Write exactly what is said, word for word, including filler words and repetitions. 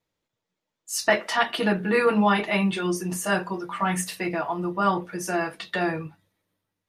Spectacular blue and white angels encircle the Christ figure on the well-preserved dome.